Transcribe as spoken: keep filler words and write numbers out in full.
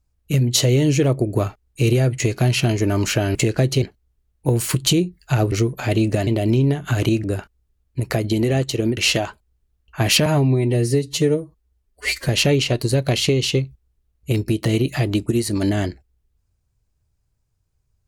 Emigisha y'enjura kugwa eri aha bicweka nshanju na mushanju. Ekicweka kye obufuki aha buju ahari igana nina ahari iga nikagyendera aha kilometer shaaha. Aha shaaha mwenda z'ekiro kuhika shaaha ishatu z'akasheeshe empita eri aha degrees munaana.